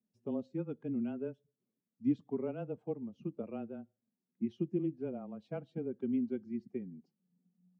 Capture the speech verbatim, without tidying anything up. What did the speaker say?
Instal·lació de canonades discorrerà de forma soterrada i s'utilitzarà la xarxa de camins existents.